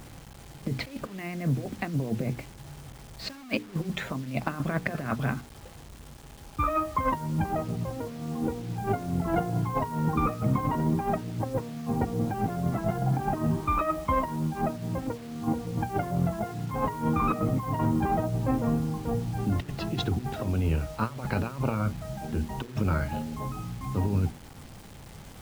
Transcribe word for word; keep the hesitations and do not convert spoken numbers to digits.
De twee konijnen Bob en Bobek. Samen in de hoed van meneer Abracadabra. Dit is de hoed van meneer Abracadabra, de tovenaar. Er wonen